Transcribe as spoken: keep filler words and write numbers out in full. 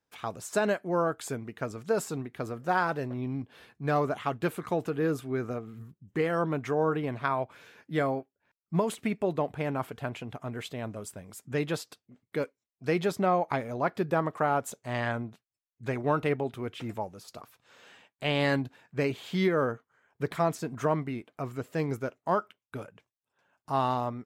how the Senate works and because of this and because of that. And you know that how difficult it is with a bare majority and how, you know, most people don't pay enough attention to understand those things. They just go, they just know I elected Democrats and they weren't able to achieve all this stuff. And they hear the constant drumbeat of the things that aren't good. Um,